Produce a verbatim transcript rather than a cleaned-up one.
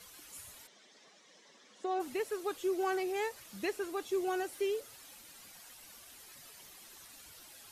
So if this is what you want to hear, this is what you want to see,